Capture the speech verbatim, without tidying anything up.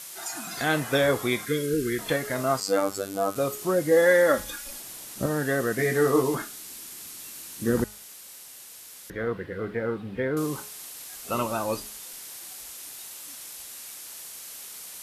And there we go, we've taken ourselves another frigate. Don't know what that was.